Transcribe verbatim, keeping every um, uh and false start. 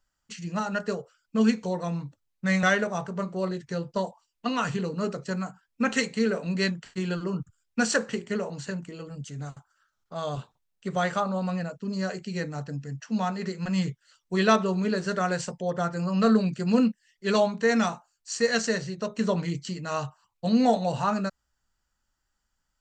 Nga na teo no hi kol kam ngai ngai lo ka ban political to anga hi lo no tak chana na thei ki lo ongen ki lo lun na sep thei ki lo ong sem ki lo lun china a ki vai kha no mangena tunia ikigen na tem pen thuman i ri mani we love do mi le zata le support ta teng na lung ki mun ilom te na C S S to ki dom hi chi na ong ngo ngo hang na